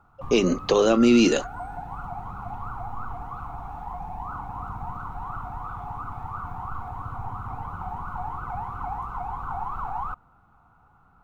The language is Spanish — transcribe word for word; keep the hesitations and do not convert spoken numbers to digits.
en toda mi vida.